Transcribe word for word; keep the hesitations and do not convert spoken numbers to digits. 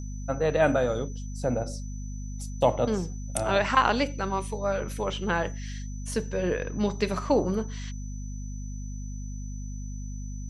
Det är det enda jag har gjort sedan dess. Startat. Mm. Ja, det är härligt när man får, får sån här supermotivation.